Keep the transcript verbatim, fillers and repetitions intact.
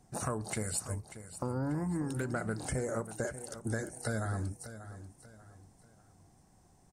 protesting. Mm-hmm. They about to tear up that that that um.